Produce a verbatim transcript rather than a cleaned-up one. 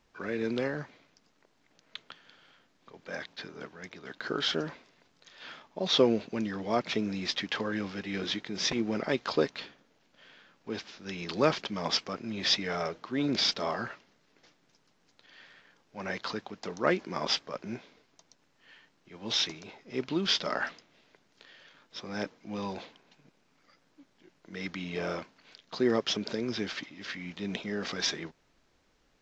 right in there. Go back to the regular cursor. Also, when you're watching these tutorial videos, you can see when I click with the left mouse button, you see a green star. When I click with the right mouse button, you will see a blue star. So that will maybe uh, clear up some things if, if you didn't hear if I say